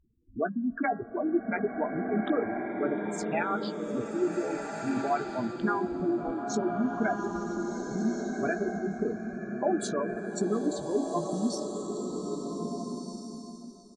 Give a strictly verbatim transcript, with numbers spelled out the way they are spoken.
What do you credit? What do you credit? What you incur? Whether it's cash, material, you bought it on account, so you credit whatever you incur. Also, so notice both of these